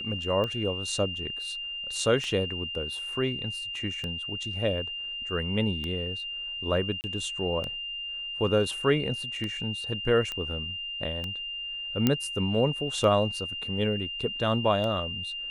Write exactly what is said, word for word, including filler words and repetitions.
majority of his subjects associated with those free institutions which he had, during many years, labored to destroy. For those free institutions had perished with him, and, amidst the mournful silence of a community kept down by arms,